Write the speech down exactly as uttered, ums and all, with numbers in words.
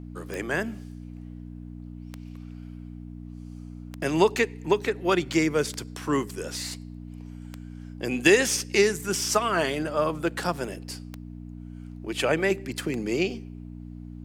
Amen? And look at, look at what he gave us to prove this. And this is the sign of the covenant, which I make between me